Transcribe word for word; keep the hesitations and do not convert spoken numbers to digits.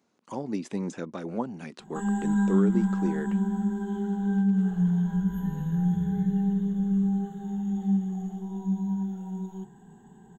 All these things have by one night's work been thoroughly cleared.